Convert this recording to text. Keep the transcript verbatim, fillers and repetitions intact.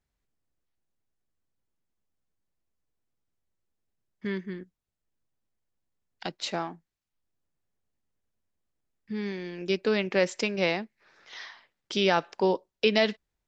हम्म हम्म। अच्छा। हम्म, ये तो इंटरेस्टिंग है कि आपको इनर